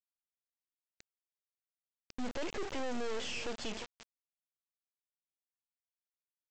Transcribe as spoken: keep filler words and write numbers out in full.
Не только ты умеешь шутить.